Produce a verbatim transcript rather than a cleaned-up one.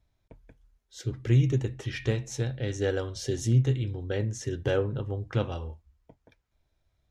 Surprida da tristezia eis ella aunc sesida in mument sil baun avon clavau.